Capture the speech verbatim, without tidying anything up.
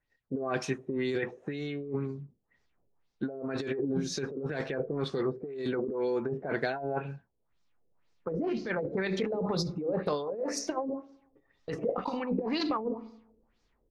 no va a existir Steam, la mayoría se solo se va a quedar con los juegos que logró descargar. Pues sí, pero hay que ver que el lado positivo de todo esto es que a comunicaciones vamos